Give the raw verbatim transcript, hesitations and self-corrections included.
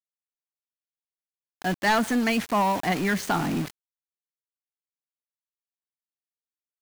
A thousand may fall at your side,